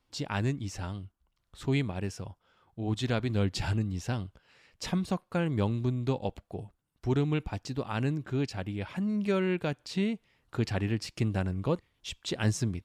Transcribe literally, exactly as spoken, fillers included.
않은 이상, 소위 말해서 오지랖이 넓지 않은 이상 참석할 명분도 없고 부름을 받지도 않은 그 자리에 한결같이 그 자리를 지킨다는 것 쉽지 않습니다.